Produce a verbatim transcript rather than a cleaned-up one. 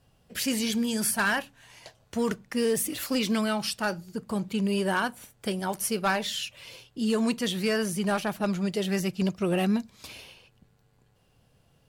É preciso esmiuçar, porque ser feliz não é um estado de continuidade, tem altos e baixos, e eu muitas vezes, e nós já falamos muitas vezes aqui no programa,